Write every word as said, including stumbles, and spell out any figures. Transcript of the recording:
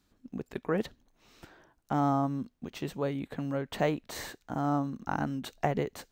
with the grid, um, which is where you can rotate um, and edit